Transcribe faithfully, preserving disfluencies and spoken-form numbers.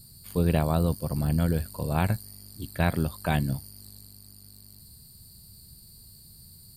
fue grabado por Manolo Escobar y Carlos Cano.